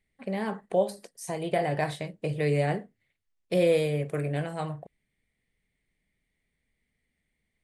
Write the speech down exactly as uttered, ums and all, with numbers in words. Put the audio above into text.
que nada, post salir a la calle es lo ideal, eh, porque no nos damos